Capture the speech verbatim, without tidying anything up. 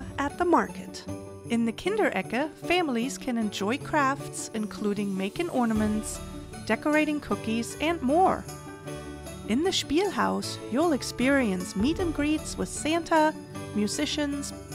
at the market. In the Kinderecke, families can enjoy crafts including making ornaments, decorating cookies, and more. In the Spielhaus, you'll experience meet and greets with Santa, musicians,